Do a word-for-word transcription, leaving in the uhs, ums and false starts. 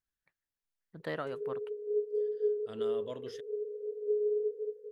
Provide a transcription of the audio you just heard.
انت ايه رأيك برضو؟ انا برضو